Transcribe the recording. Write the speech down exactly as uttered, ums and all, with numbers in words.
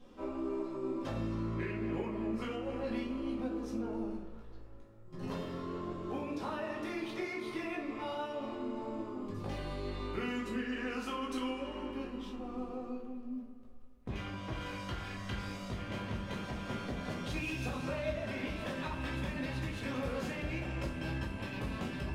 In unserer Liebesnacht und halt ich dich im Arm, wird mir so totenschwarm. Cheater werde ich, denn Nacht will ich dich nur sehen.